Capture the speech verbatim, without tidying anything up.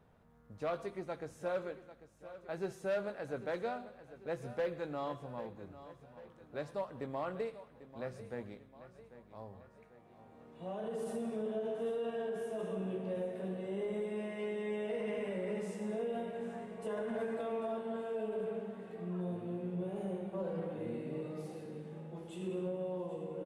Jatik is like a servant. As a servant, as a beggar, let's beg the naam from our Guru. Let's not demand it, let's beg it. Oh.